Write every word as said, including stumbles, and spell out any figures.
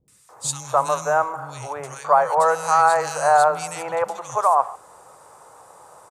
Some of them we prioritize as being able to put off